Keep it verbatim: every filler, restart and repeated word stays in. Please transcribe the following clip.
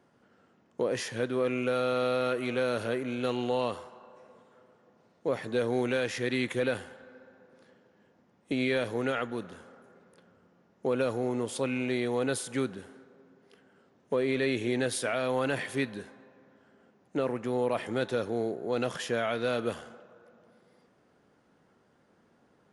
وأشهد أن لا إله إلا الله وحده لا شريك له إياه نعبد وله نصلي ونسجد وإليه نسعى ونحفد نرجو رحمته ونخشى عذابه.